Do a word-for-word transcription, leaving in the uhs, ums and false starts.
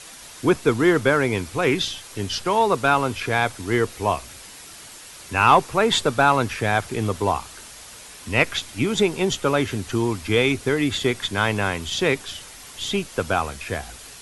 With the rear bearing in place, install the balance shaft rear plug. Now place the balance shaft in the block. Next, using installation tool J three six nine nine six, seat the balance shaft.